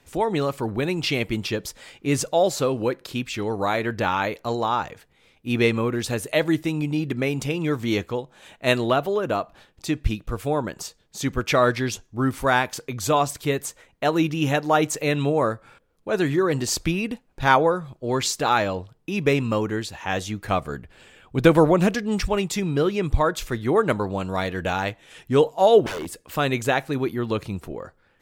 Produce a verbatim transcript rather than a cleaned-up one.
Formula for winning championships is also what keeps your ride or die alive. eBay Motors has everything you need to maintain your vehicle and level it up to peak performance. Superchargers, roof racks, exhaust kits, L E D headlights, and more. Whether you're into speed, power, or style, eBay Motors has you covered. With over one hundred twenty-two million parts for your number one ride or die, you'll always find exactly what you're looking for.